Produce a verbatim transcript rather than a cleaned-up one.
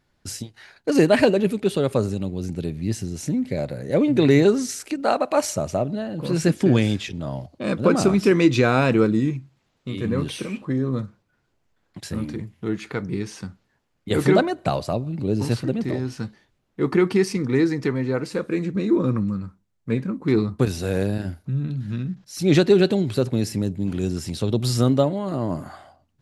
Assim. Quer dizer, na realidade, eu vi o pessoal já fazendo algumas entrevistas assim, cara. É o Uhum. inglês que dá pra passar, sabe, né? Não Com precisa ser certeza. fluente, não. É, Mas é pode ser um massa. intermediário ali, entendeu? Que Isso. tranquilo. Não Sim. tem dor de cabeça. E é Eu creio, fundamental, sabe? O inglês com assim, é fundamental. certeza. Eu creio que esse inglês intermediário você aprende meio ano, mano. Bem tranquilo. Pois é. Uhum. Sim, eu já tenho, eu já tenho um certo conhecimento do inglês, assim, só que eu tô precisando dar uma,